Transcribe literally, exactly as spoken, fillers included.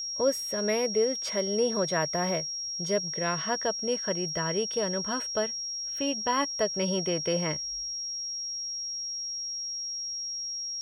उस समय दिल छलनी हो जाता है जब ग्राहक अपने खरीदारी के अनुभव पर फीडबैक तक नहीं देते हैं।